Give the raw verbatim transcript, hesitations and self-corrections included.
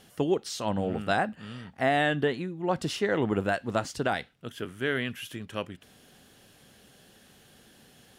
thoughts on all mm, of that. Mm. And uh, you would like to share a little bit of that with us today. That's a very interesting topic.